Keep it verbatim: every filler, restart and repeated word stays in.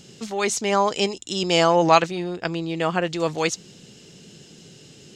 voicemail in email. A lot of you, I mean, you know how to do a voice